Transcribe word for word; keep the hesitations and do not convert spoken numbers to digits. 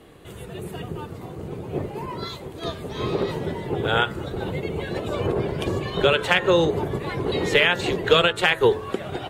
Uh, got to tackle, South, you've got to tackle.